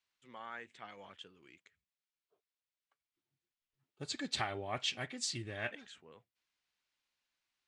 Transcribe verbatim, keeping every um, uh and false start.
My tie watch of the week. That's a good tie watch. I could see that. Thanks, Will.